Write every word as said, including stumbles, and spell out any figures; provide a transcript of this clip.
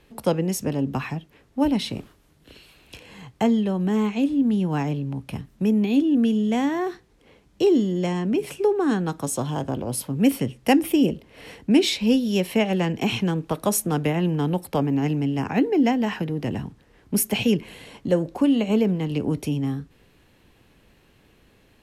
نقطة بالنسبة للبحر ولا شيء. قال له ما علمي وعلمك من علم الله إلا مثل ما نقص هذا العصفور. مثل تمثيل، مش هي فعلا إحنا انتقصنا بعلمنا نقطة من علم الله. علم الله لا حدود له، مستحيل. لو كل علمنا اللي أوتينا